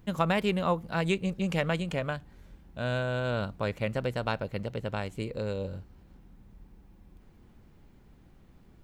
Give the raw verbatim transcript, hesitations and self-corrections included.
ขอแม่ทีนึงเอาอ่ะยืดยืดแขนมายืดแขนมาเออปล่อยแขนจะไปสบายปล่อยแขนจะไปสบายสิเออ